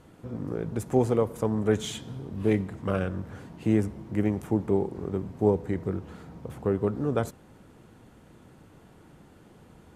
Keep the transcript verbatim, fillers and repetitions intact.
disposal of some rich big man, he is giving food to the poor people of Kozhikode. No, that's